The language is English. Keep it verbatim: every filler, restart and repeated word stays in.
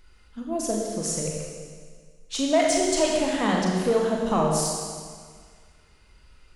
I was a little sick. She let him take her hand and feel her pulse.